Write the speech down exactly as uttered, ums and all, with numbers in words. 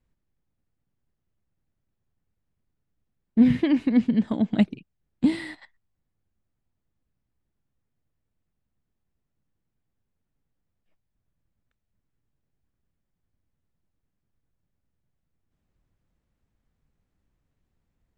No, marica.